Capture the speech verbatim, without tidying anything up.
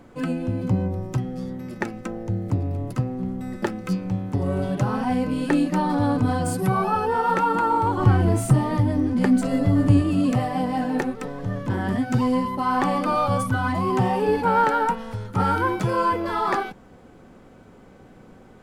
Would I become a swallow, I'd ascend into the air, and if I lost my labor,